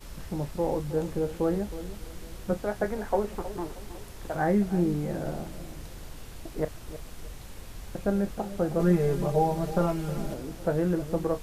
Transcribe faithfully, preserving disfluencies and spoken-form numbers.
المشروع قدام كده شوية، بس محتاجين نحوش له فلوس. كان عايزني آه، يعني عشان نفتح صيدلية، يبقى هو مثلا يستغل الخبرة